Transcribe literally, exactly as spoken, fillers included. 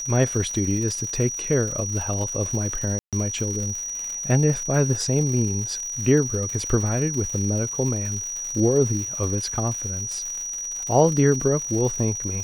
My first duty is to take care of the health of my parent and my children, and if by the same means Deerbrook is provided with a medical man worthy of its confidence, all Deerbrook will thank me.